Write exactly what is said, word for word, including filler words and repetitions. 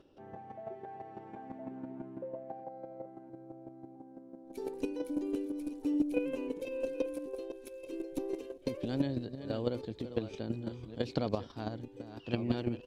Planes de laboral tipo el plan es trabajar, terminar